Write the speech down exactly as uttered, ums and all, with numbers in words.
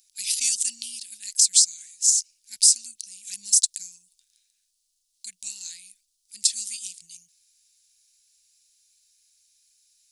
I feel the need of exercise. Absolutely, I must go. Goodbye, until the evening.